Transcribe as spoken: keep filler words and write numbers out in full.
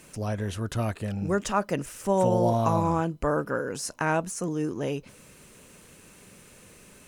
Sliders, we're talking... We're talking full, full on. on burgers, absolutely.